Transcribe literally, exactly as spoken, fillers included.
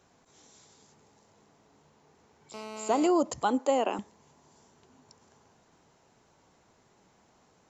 салют пантера